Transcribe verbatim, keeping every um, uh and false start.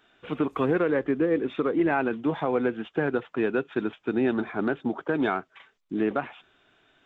في القاهرة الاعتداء الإسرائيلي على الدوحة والذي استهدف قيادات فلسطينية من حماس مجتمعة لبحث